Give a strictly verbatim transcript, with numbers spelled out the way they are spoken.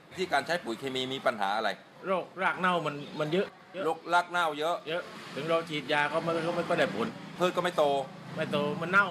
ที่การใช้ปุ๋ยเคมีมีปัญหาอะไรโรครากเน่ามันมันเยอะโรครากเน่าเยอะเยอะถึงเราฉีดยาก็ไม่ก็ไม่ก็ได้ผลพืชก็ไม่โตไม่โตมันเน่า